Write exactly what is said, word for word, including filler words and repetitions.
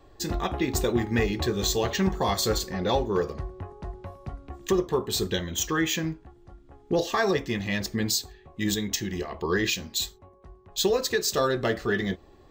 and updates that we've made to the selection process and algorithm. For the purpose of demonstration, we'll highlight the enhancements using two D operations. So let's get started by creating a